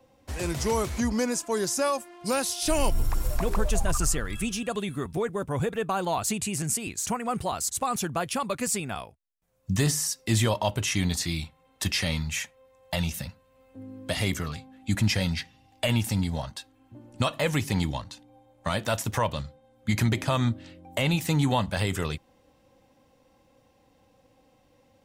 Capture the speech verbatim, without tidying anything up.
and enjoy a few minutes for yourself, let's chomp. No purchase necessary. V G W Group. Void where prohibited by law. See T's and C's. twenty-one plus. Sponsored by Chumba Casino. This is your opportunity to change anything. Behaviorally, you can change anything you want. Not everything you want, right? That's the problem. You can become anything you want behaviorally.